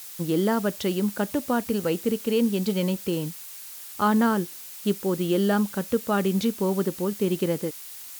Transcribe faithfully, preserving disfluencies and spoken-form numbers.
எல்லாவற்றையும் கட்டுப்பாட்டில் வைத்திருக்கிறேன் என்று நினைத்தேன். ஆனால் இப்போது எல்லாம் கட்டுப்பாடின்றி போவது போல் தெரிகிறது.